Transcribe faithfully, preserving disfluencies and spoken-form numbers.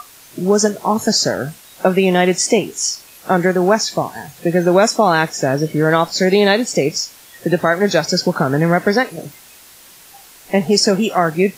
was an officer of the United States under the Westfall Act, because the Westfall Act says if you're an officer of the United States, the Department of Justice will come in and represent you. And he, so he argued